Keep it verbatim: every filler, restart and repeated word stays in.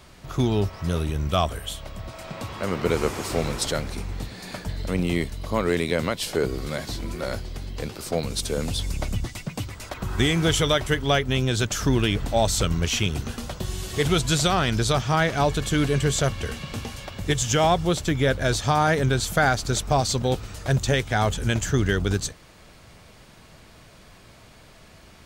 cool million dollars. I'm a bit of a performance junkie. I mean, you can't really go much further than that in, uh, in performance terms. The English Electric Lightning is a truly awesome machine. It was designed as a high-altitude interceptor. Its job was to get as high and as fast as possible and take out an intruder with its